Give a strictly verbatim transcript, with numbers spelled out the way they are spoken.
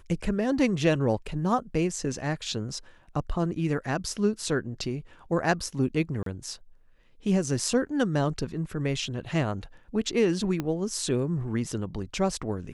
A commanding general cannot base his actions upon either absolute certainty or absolute ignorance. He has a certain amount of information at hand, which is, we will assume, reasonably trustworthy.